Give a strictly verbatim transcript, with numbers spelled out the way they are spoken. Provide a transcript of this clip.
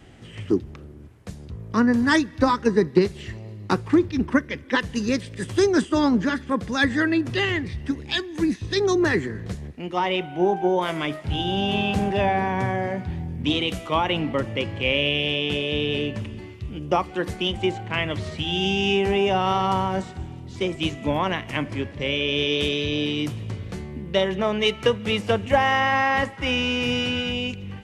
Soup. On a night dark as a ditch, a creaking cricket got the itch to sing a song just for pleasure, and he danced to every single measure. Got a boo-boo on my finger, did a cutting birthday cake. Doctor thinks it's kind of serious, says he's gonna amputate. There's no need to be so drastic.